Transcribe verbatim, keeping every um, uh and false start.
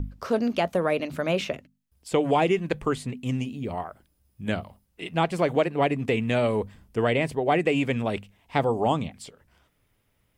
couldn't get the right information. So why didn't the person in the E R know? It, not just like why didn't, why didn't they know the right answer, but why did they even like have a wrong answer?